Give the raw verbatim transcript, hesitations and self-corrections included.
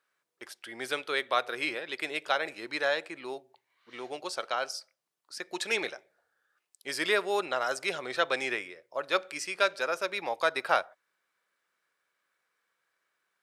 Extremism तो एक बात रही है, लेकिन एक कारण ये भी रहा है कि लोग लोगों को सरकार से कुछ नहीं मिला, इसलिए वो नाराजगी हमेशा बनी रही है। और जब किसी का जरा सा भी मौका दिखा